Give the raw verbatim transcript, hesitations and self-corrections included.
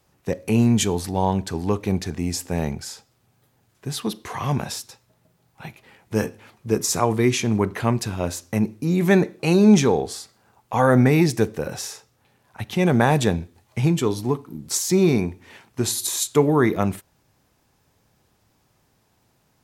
The angels long to look into these things. This was promised, like that, that salvation would come to us, and even angels are amazed at this. I can't imagine angels look seeing this story unfold.